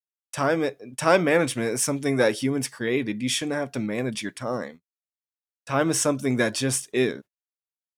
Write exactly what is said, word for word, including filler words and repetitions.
Time time management is something that humans created. You shouldn't have to manage your time. Time is something that just is.